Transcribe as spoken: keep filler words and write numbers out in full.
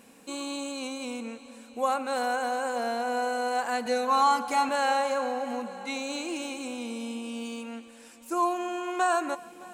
وما أدراك ما يوم الدين ثم ما